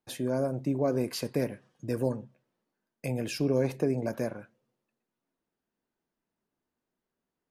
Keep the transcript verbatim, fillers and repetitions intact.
la ciudad antigua de Exeter, Devon, en el suroeste de Inglaterra.